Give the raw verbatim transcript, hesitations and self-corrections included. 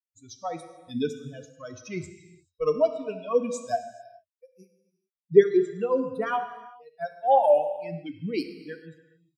This is Christ, and this one has Christ Jesus. But I want you to notice that there is no doubt at all in the Greek. There is